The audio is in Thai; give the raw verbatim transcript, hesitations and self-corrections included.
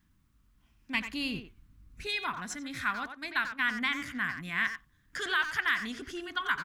แม็กกี้พี่บอกแล้วใช่ไหมคะว่าไม่รับงานแน่นขนาดเนี้ยคือรับขนาดนี้คือพี่ไม่ต้องรับ